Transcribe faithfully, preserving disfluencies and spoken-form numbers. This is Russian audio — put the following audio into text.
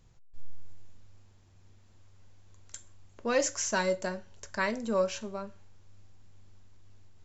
поиск сайта ткань дешево